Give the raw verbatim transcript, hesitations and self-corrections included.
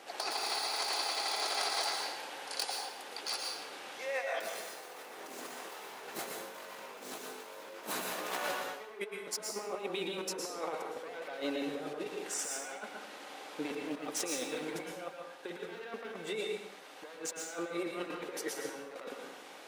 Sa mga kaibigan sa mga kain ng Netflix, hindi rin unboxing eh. Pwede rin ang P U B G dahil sa may